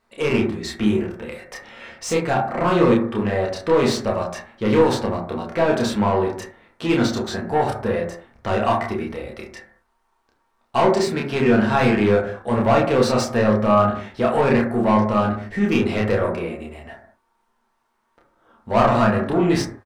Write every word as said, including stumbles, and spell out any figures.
erityispiirteet sekä rajoittuneet, toistavat ja joustamattomat käytösmallit, kiinnostuksen kohteet tai aktiviteetit. Autismikirjon häiriö on vaikeusasteeltaan ja oirekuvaltaan hyvin heterogeeninen. Varhainen tunnist-